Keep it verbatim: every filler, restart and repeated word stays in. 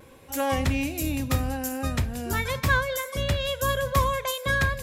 கனிவ